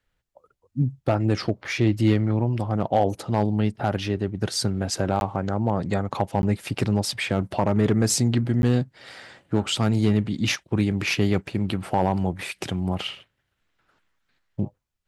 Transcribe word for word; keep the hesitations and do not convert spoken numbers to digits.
Ben de çok bir şey diyemiyorum da hani altın almayı tercih edebilirsin mesela hani ama yani kafandaki fikir nasıl bir şey? Yani para erimesin gibi mi? Yoksa hani yeni bir iş kurayım bir şey yapayım gibi falan mı bir fikrim var?